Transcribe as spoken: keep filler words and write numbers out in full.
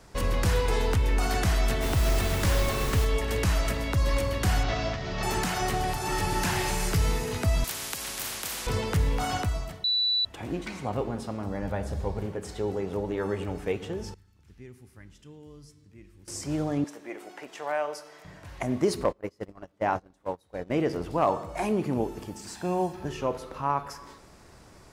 Don't you just love it when someone renovates a property but still leaves all the original features? The beautiful French doors, the beautiful ceilings, the beautiful picture rails, and this property is sitting on one thousand twelve square metres as well. And you can walk the kids to school, the shops, parks.